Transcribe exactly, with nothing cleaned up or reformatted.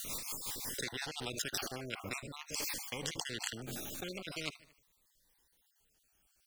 together with education,